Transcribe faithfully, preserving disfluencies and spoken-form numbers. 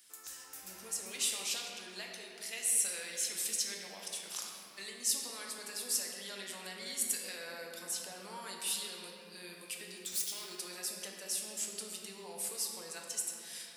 Donc moi c'est Laurie, je suis en charge de l'accueil presse euh, ici au Festival du Roi Arthur. L'émission pendant l'exploitation, c'est accueillir les journalistes euh, principalement et puis euh, m'occuper de tout ce qui est autorisation de captation, photo, vidéo en fausse pour les artistes.